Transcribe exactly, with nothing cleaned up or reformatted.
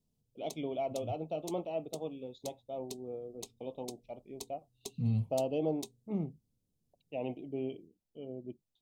الاكل والقعده والقعده انت طول ما انت قاعد بتاخد سناكس بقى وشوكولاته ومش عارف ايه وبتاع. مم. فدايما يعني ب... ب...